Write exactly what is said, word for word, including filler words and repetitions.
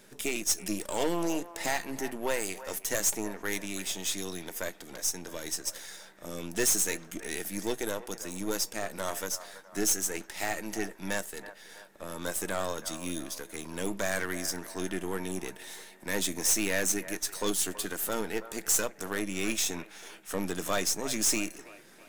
indicates the only patented way of testing radiation shielding effectiveness in devices. Um, this is a, if you look it up with the U S Patent Office, this is a patented method, uh, methodology used. Okay, no batteries included or needed. And as you can see, as it gets closer to the phone, it picks up the radiation from the device. And as you can see,